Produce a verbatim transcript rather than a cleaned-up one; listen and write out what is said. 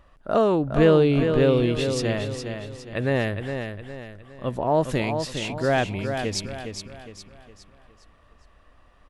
Oh, Billy, oh, Billy, Billy, she said. said. And then, and then, and then of all of things, all she grabbed me and kissed me. Kissed me.